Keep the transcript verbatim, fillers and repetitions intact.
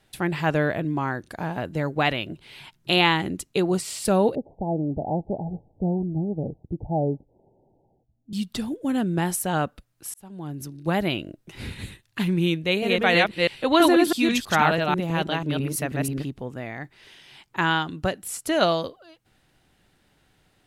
friend Heather and Mark, uh, their wedding. And it was so exciting, but also I was so nervous because you don't want to mess up someone's wedding. I mean, they had invited, it, it wasn't it was a huge crowd. I think they had like maybe seventy people there. Um, but still,